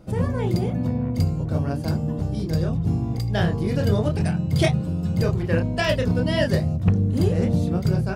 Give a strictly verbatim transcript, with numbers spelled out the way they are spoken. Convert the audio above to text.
取らないで。岡村さん、いいのよ。なんて言うとでも思ったか。けっ、よく見たら大したことねえぜ。え、島倉さん。